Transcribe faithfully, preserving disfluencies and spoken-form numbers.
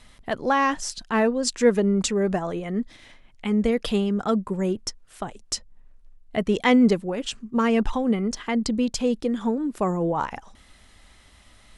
At last I was driven to rebellion, and there came a great fight, at the end of which my opponent had to be taken home for a while.